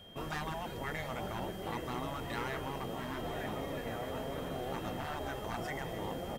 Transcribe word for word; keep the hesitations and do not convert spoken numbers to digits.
அந்த அளவு பணி இருக்கும், அந்த அளவு நியாயமான பணி இருக்கும். அந்த பாவத்தை ரசிக்கணும்.